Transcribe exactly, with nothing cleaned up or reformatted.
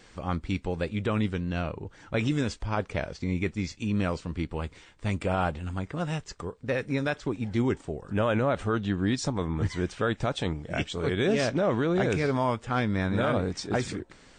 on people that you don't even know. Like even this podcast, you know, you get these emails from people like, thank God. And I'm like, well, that's gr- that, you know, that's what you do it for. No, I know. I've heard you read some of them. It's, it's very touching, actually. It is. Yeah. No, it really is. I get them all the time, man. No, I, it's, it's I,